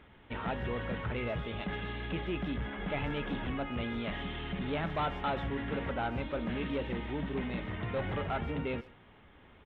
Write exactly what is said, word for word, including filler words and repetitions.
हाथ जोड़कर खड़े रहते हैं, किसी की कहने की हिम्मत नहीं है। यह बात आज सूरजगढ़ पधारने पर मीडिया से रूबरू में डॉक्टर अर्जुन देव